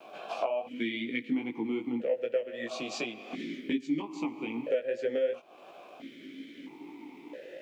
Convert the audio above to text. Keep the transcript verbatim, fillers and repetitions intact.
of the ecumenical movement of the W C C. It's not something that has emerged